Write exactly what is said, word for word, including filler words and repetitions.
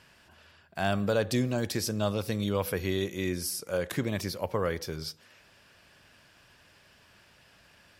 Um, but I do notice another thing you offer here is uh, Kubernetes operators.